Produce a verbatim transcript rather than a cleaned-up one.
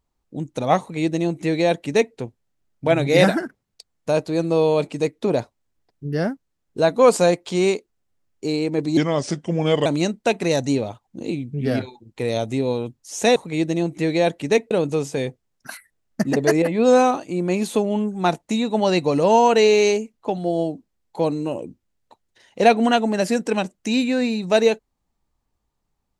un trabajo que yo tenía un tío que era arquitecto. Bueno, que era, ¿Ya? estaba estudiando arquitectura. ¿Ya? La cosa es que eh, me pidió Quieren hacer como una herramienta. herramienta creativa. Y, y yo, Ya. creativo, sé que yo tenía un tío que era arquitecto, entonces le pedí ayuda y me hizo un martillo como de colores, como con... Era como una combinación entre martillo y varias